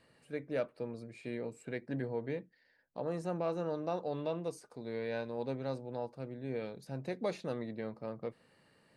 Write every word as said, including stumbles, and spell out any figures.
Sürekli yaptığımız bir şey, o sürekli bir hobi. Ama insan bazen ondan ondan da sıkılıyor yani, o da biraz bunaltabiliyor. Sen tek başına mı gidiyorsun kanka?